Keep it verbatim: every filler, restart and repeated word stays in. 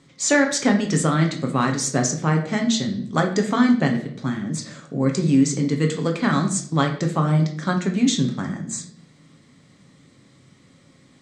S E R Ps can be designed to provide a specified pension, like defined benefit plans, or to use individual accounts, like defined contribution plans.